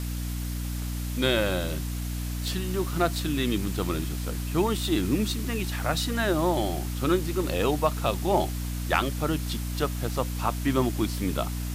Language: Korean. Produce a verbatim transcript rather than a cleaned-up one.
네, 칠육일칠님이 문자 보내주셨어요. 효은씨 음식 내기 잘하시네요. 저는 지금 애호박하고 양파를 직접 해서 밥 비벼 먹고 있습니다.